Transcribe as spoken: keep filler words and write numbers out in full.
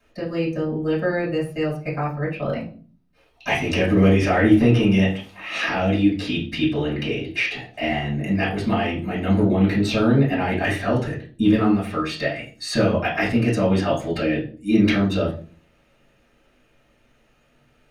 deliver this sales kickoff virtually? I think everybody's already thinking it. How do you keep people engaged? And and that was my my number one concern, and I, I felt it even on the first day. So I, I think it's always helpful to, in terms of